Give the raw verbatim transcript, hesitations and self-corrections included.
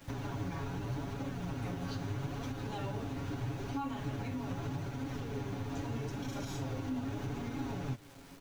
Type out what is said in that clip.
แล้วเท่านั้นไม่พอ